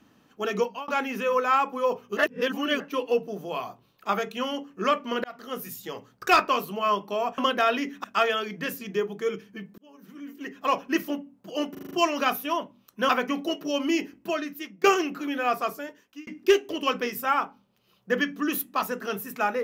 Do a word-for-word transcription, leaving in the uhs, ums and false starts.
On est organisé là pour rester au pouvoir. Avec un l'autre mandat de transition. quatorze mois encore, mandat li a décidé pour que alors ils font une prolongation avec un compromis politique gang criminel assassin qui, qui contrôle le pays ça depuis plus passé trente-six l'année.